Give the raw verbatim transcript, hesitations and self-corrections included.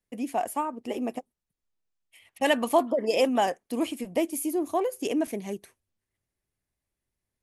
دي فصعب تلاقي مكان. فانا بفضل يا اما تروحي في بدايه السيزون خالص، يا اما في نهايته.